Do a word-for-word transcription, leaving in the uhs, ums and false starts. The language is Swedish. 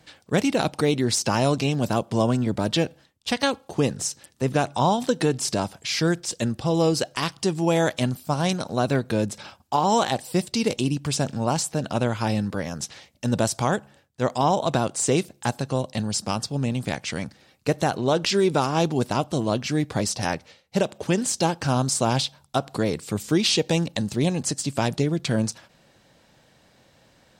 Ready to upgrade your style game without blowing your budget? Check out Quince. They've got all the good stuff, shirts and polos, activewear, and fine leather goods, all at fifty to eighty percent less than other high-end brands. And the best part? They're all about safe, ethical, and responsible manufacturing. Get that luxury vibe without the luxury price tag. Hit up quince.com slash upgrade for free shipping and three sixty-five day returns.